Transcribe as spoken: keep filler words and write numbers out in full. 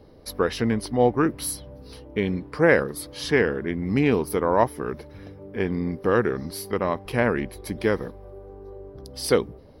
expression in small groups, in prayers shared, in meals that are offered, in burdens that are carried together. So,